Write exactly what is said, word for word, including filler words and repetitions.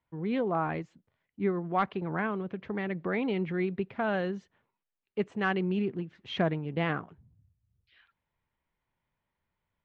realize you're walking around with a traumatic brain injury because it's not immediately shutting you down.